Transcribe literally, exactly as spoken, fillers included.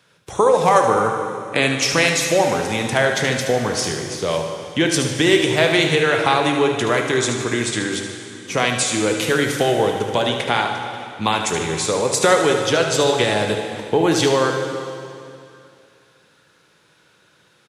Pearl Harbor and Transformers, the entire Transformers series. So you had some big, heavy-hitter Hollywood directors and producers trying to uh, carry forward the buddy cop mantra here. So let's start with Judd Zulgad. What was your